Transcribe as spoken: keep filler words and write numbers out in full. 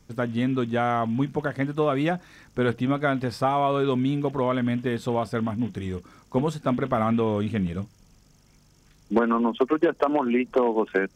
está yendo ya muy poca gente todavía, pero estima que entre sábado y domingo probablemente eso va a ser más nutrido. ¿Cómo se están preparando, ingeniero? Bueno, nosotros ya estamos listos, José.